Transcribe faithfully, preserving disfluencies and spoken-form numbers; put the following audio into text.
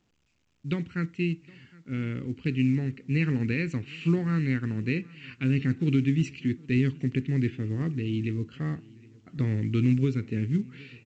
d'emprunter euh, auprès d'une banque néerlandaise, en florin néerlandais, avec un cours de devise qui lui est d'ailleurs complètement défavorable, et il évoquera dans de nombreuses interviews